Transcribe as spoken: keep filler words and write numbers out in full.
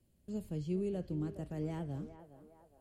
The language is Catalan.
Afegiu-hi la tomata ratllada